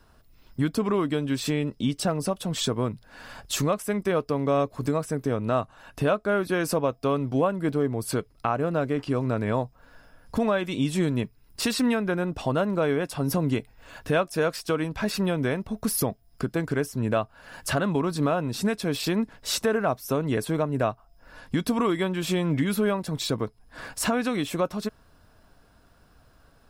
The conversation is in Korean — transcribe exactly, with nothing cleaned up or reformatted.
유튜브로 의견 주신 이창섭 청취자분, 중학생 때였던가 고등학생 때였나 대학가요제에서 봤던 무한궤도의 모습 아련하게 기억나네요. 콩아이디 이주윤님, 칠십 년대는 번안가요의 전성기, 대학 재학 시절인 팔십 년대엔 포크송, 그땐 그랬습니다. 잘은 모르지만 신해철 씨는 시대를 앞선 예술가입니다. 유튜브로 의견 주신 류소영 청취자분, 사회적 이슈가 터질